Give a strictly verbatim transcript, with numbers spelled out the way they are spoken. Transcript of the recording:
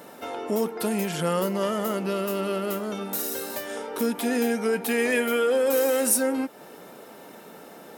оттай жанады күте күте өзім